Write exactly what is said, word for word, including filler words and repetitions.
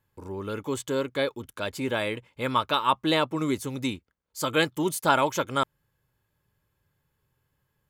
Rollercoaster काय उदकाची ride हें म्हाका आपलें आपूण वेंचूंक दी, सगळें तूंच थारावंक शकना.